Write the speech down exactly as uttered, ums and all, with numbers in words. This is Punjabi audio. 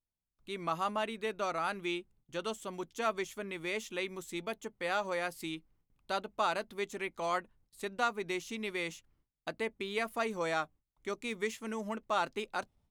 ਕਿ ਮਹਾਮਾਰੀ ਦੇ ਦੌਰਾਨ ਵੀ ਜਦੋਂ ਸਮੁੱਚਾ ਵਿਸ਼ਵ ਨਿਵੇਸ਼ ਲਈ ਮੁਸੀਬਤ 'ਚ ਪਿਆ ਹੋਇਆ ਸੀ, ਤਦ ਭਾਰਤ ਵਿੱਚ ਰਿਕਾਰਡ ਸਿੱਧਾ ਵਿਦੇਸ਼ੀ ਨਿਵੇਸ਼ ਅਤੇ ਪੀ ਐੱਫ ਆਈ ਹੋਇਆ ਕਿਉਂਕਿ ਵਿਸ਼ਵ ਨੂੰ ਹੁਣ ਭਾਰਤੀ ਅਰਥ